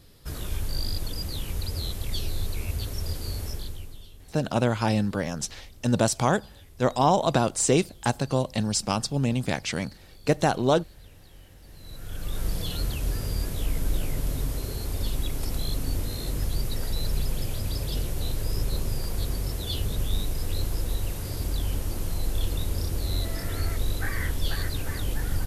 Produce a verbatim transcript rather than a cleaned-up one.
than other high-end brands. And the best part? They're all about safe, ethical, and responsible manufacturing. Get that lug...